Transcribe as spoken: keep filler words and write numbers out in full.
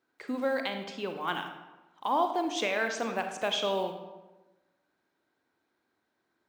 Vancouver and Tijuana. All of them share some of that special